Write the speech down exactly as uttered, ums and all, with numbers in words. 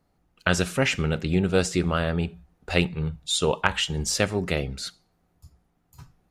As a freshman at the University of Miami, Payton saw action in several games.